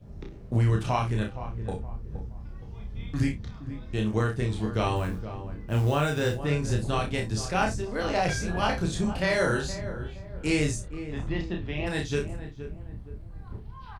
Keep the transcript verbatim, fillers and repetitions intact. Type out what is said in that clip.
we were talking about and where things were going. And one of the things that's not getting discussed, and really I see why, because who cares, is the disadvantage of